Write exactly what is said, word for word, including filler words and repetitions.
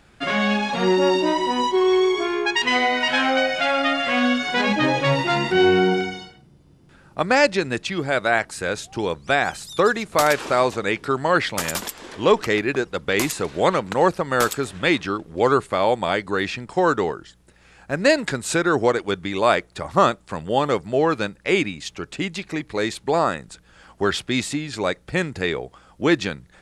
Imagine that you have access to a vast thirty-five thousand acre marshland located at the base of one of North America's major waterfowl migration corridors. And then consider what it would be like to hunt from one of more than eighty strategically placed blinds, where species like pintail, widgeon,